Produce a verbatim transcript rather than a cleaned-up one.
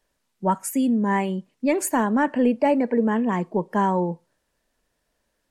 วัคซีนใหม่ยังสามารถผลิตได้ในปริมาณหลายกว่าเก่า